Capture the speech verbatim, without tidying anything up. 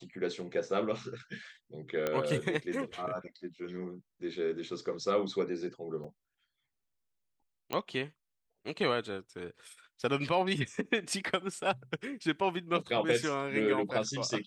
articulations cassables. Donc, Ok. euh, des clés de bras, des clés de genoux, des, des choses comme ça, ou soit des étranglements. Ok. Ok, ouais, je- c'est- ça donne pas envie, dit comme ça. J'ai pas envie de me Après, en retrouver fait, sur un ring le, le en principe, c'est perchoir.